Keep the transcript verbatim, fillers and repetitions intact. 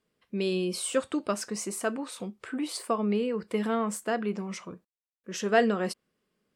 mais surtout parce que ses sabots sont plus formés au terrain instable et dangereux. Le cheval n'aurait